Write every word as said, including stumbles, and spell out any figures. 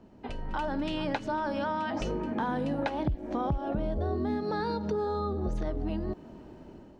All of me, it's all yours. Are you ready for rhythm in my blues? Every